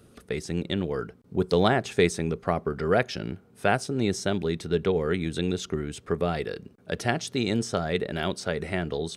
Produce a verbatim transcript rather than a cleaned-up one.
facing inward. With the latch facing the proper direction, fasten the assembly to the door using the screws provided. Attach the inside and outside handles